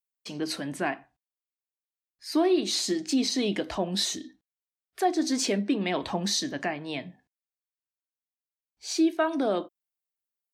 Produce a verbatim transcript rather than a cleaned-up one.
情的存在。所以史记是一个通史，在这之前并没有通史的概念。西方的